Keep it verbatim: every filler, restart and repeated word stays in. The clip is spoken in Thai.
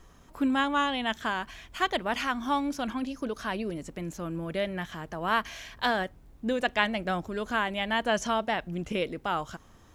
คุณมากมากเลยนะคะถ้าเกิดว่าทางห้องโซนห้องที่คุณลูกค้าอยู่เนี่ยจะเป็นโซนโมเดิร์นนะคะแต่ว่าเอ่อดูจากการแต่งตัวของคุณลูกค้าเนี่ยน่าจะชอบแบบวินเทจหรือเปล่าคะ